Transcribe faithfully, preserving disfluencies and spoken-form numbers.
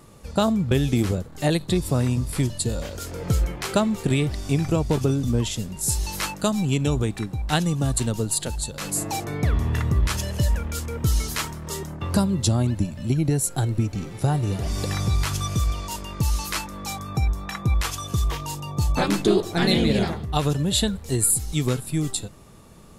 Come build your electrifying future. Come create improbable machines. Come innovative unimaginable structures. Come join the leaders and be the valiant. Come to Anemira. Our mission is your future.